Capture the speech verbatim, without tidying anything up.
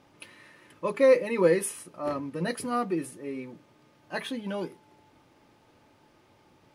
Okay, anyways, um, the next knob is a, actually, you know,